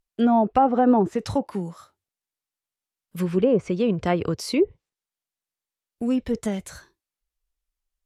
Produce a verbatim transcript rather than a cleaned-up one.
Non, pas vraiment, c'est trop court. Vous voulez essayer une taille au-dessus? Oui, peut-être.